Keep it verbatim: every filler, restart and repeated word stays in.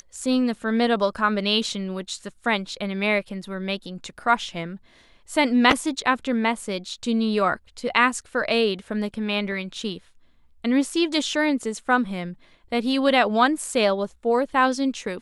seeing the formidable combination which the French and Americans were making to crush him, sent message after message to New York to ask for aid from the commander-in-chief, and received assurances from him that he would at once sail with four thousand troops